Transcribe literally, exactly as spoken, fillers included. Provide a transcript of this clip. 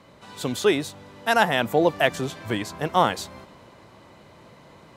some C's, and a handful of X's, V's, and I's.